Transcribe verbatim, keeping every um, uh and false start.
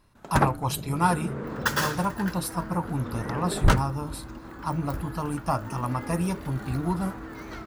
En el qüestionari caldrà contestar preguntes relacionades amb la totalitat de la matèria continguda